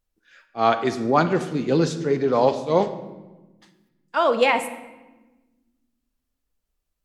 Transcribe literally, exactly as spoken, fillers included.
uh, is wonderfully illustrated also. Oh, yes.